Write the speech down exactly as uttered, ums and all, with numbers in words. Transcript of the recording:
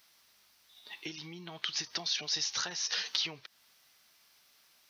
éliminant toutes ces tensions, ces stress qui ont